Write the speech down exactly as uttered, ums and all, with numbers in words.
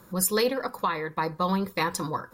was later acquired by Boeing Phantom Works.